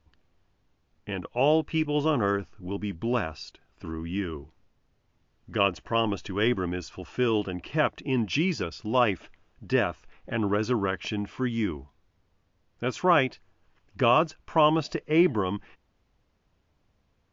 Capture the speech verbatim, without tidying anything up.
And all peoples on earth will be blessed through you. God's promise to Abram is fulfilled and kept in Jesus' life, death, and resurrection for you. That's right. God's promise to Abram